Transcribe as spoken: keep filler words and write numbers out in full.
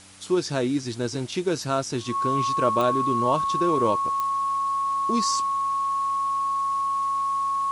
suas raízes nas antigas raças de cães de trabalho do norte da Europa. Os